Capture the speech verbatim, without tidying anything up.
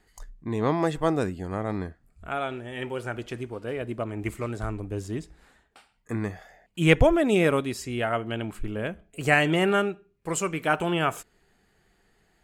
Ναι, η μάμα έχει πάντα δίκιο, άρα ναι. Άρα ναι, δεν μπορείς να πεις και τίποτε, γιατί είπαμε τυφλώνεις αν τον παίζεις. Ναι. Η επόμενη ερώτηση, αγαπημένοι μου φίλε, για εμένα προσωπικά τον εαυτό.